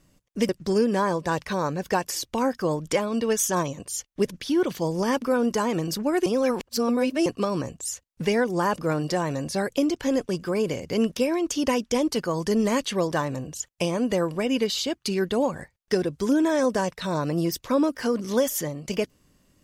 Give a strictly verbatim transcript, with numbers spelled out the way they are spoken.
Visit Blue Nile dot com have got sparkle down to a science with beautiful lab-grown diamonds worthy of radiant moments. Their lab-grown diamonds are independently graded and guaranteed identical to natural diamonds, and they're ready to ship to your door. Go to Blue Nile dot com and use promo code LISTEN to get